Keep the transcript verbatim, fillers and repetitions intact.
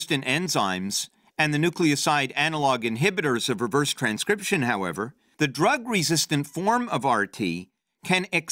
enzymes and the nucleoside analog inhibitors of reverse transcription, however, the drug-resistant form of R T can